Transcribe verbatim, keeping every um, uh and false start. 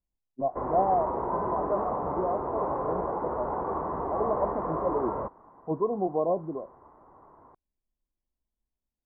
لا ده ده العصبية اكتر ولا انت اكتر؟ اقول لك ابسط مثال ايه؟ حضور المباراة دلوقتي